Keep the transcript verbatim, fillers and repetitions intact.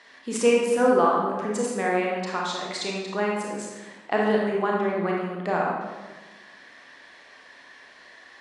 He stayed so long that Princess Mary and Natasha exchanged glances, evidently wondering when he would go.